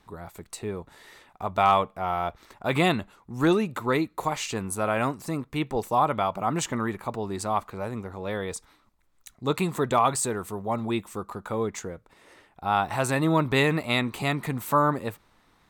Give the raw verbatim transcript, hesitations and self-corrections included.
graphic too, about, uh, again, really great questions that I don't think people thought about, but I'm just going to read a couple of these off because I think they're hilarious. Looking for dog sitter for one week for Krakoa trip. Uh, has anyone been and can confirm if